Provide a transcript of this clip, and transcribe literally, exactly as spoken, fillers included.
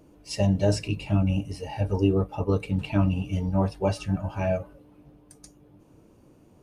Sandusky County is a heavily Republican county in northwestern Ohio.